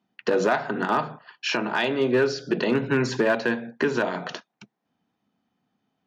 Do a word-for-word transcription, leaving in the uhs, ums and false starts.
der Sache nach schon einiges Bedenkenswerte gesagt.